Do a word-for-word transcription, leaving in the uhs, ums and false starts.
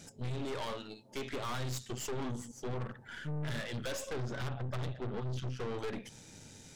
mainly on K P Is to solve for uh, investors' appetite will also show very